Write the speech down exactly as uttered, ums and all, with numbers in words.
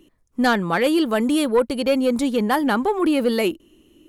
நான் மழையில் வண்டியை ஓட்டுகிறேன் என்று என்னால் நம்ப முடியவில்லை!